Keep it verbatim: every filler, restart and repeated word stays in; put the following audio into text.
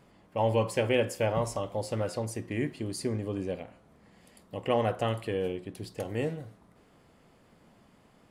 Là, on va observer la différence en consommation de C P U, puis aussi au niveau des erreurs. Donc là, on attend que, que tout se termine.